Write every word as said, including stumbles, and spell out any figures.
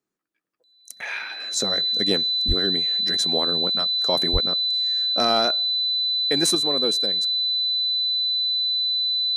Sorry, again, you'll hear me drink some water and whatnot, coffee and whatnot. Uh, and this was one of those things.